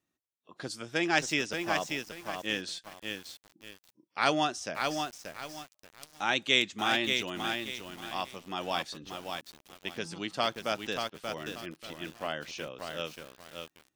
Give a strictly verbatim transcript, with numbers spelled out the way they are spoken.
because the thing I see as a problem I see as a problem is is is I want sex. I want sex. I want sex. I gauge my, I enjoyment, my enjoyment off of my wife's enjoyment. My wife's enjoyment. Because we've talked about this before in, in, in prior shows. Of, of